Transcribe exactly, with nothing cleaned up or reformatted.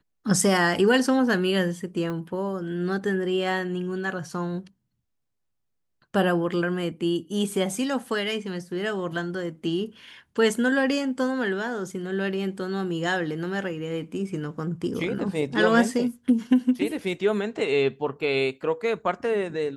O sea, igual somos amigas de ese tiempo, no tendría ninguna razón para burlarme de ti. Y si así lo fuera y si me estuviera burlando de ti, pues no lo haría en tono malvado, sino lo haría en tono amigable. No me reiría de ti, sino contigo, Sí, ¿no? Algo definitivamente. así. Sí, definitivamente, eh, porque creo que parte de,